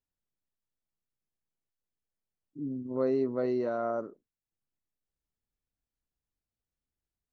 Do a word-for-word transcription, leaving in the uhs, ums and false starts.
वही वही यार।